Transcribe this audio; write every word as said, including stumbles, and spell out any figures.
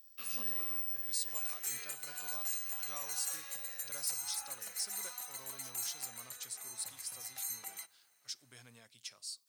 z nadhledu popisovat a interpretovat události, které se už staly. Jak se bude o roli Miloše Zemana v česko-ruských vztazích mluvit, až uběhne nějaký čas?